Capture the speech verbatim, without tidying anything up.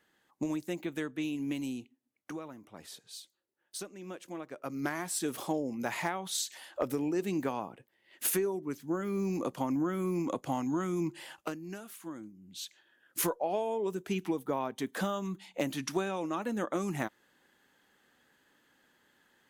when we think of there being many dwelling places. Something much more like a, a massive home, the house of the living God, filled with room upon room upon room, enough rooms for all of the people of God to come and to dwell, not in their own house,